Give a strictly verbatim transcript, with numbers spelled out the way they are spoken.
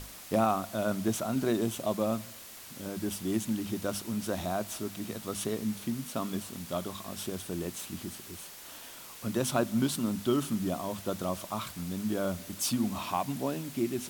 Ja, äh, das andere ist aber äh, das Wesentliche, dass unser Herz wirklich etwas sehr Empfindsames und dadurch auch sehr Verletzliches ist. Und deshalb müssen und dürfen wir auch darauf achten, wenn wir Beziehung haben wollen, geht es